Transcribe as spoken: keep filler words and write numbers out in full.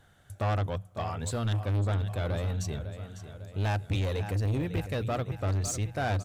tarkoittaa, niin se on ehkä hyvä nyt käydä ensin läpi. Eli se hyvin pitkälti tarkoittaa siis sitä, että